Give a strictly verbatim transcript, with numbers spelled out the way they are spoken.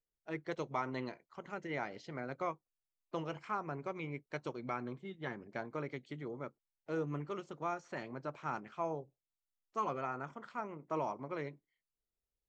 ไอ้กระจกบานหนึ่งอ่ะค่อนข้างจะใหญ่ใช่ไหมแล้วก็ตรงกันข้ามมันก็มีกระจกอีกบานหนึ่งที่ใหญ่เหมือนกันก็เลยก็คิดอยู่ว่าแบบเออมันก็รู้สึกว่าแสงมันจะผ่านเข้าตลอดเวลานะค่อนข้างตลอดมันก็เลย